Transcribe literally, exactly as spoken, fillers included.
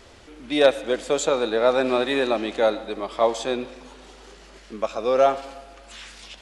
Díaz Berzosa, delegada en Madrid de la Amical de Mauthausen, embajadora.